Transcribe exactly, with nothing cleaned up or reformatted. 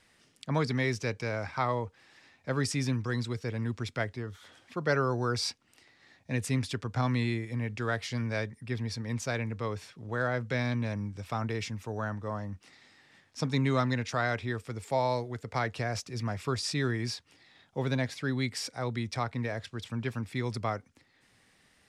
I'm always amazed at uh, how every season brings with it a new perspective, for better or worse. And it seems to propel me in a direction that gives me some insight into both where I've been and the foundation for where I'm going. Something new I'm going to try out here for the fall with the podcast is my first series. Over the next three weeks, I will be talking to experts from different fields about